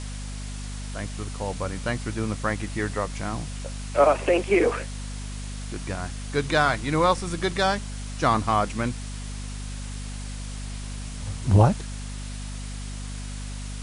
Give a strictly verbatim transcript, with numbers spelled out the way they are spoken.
Thanks for the call, buddy. Thanks for doing the Frankie Teardrop Challenge. Uh, thank you. Good guy. Good guy. You know who else is a good guy? John Hodgman. What?